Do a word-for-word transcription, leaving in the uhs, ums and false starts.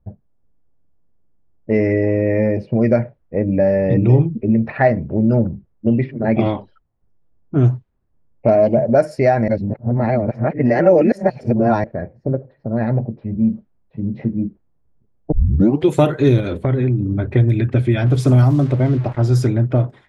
إيه اسمه ايه ده ال- ال- النوم. الامتحان والنوم النوم بيفرق معايا جدا. اه. اه. فبس يعني لازم أفهم معايا وانا سمعت اللي انا ولا لسه في ثانويه عامه يعني أنا كنت في ثانويه عامه كنت شديد شديد شديد. برضه فرق فرق المكان اللي انت فيه، يعني انت في ثانويه عامه انت فاهم، انت حاسس ان انت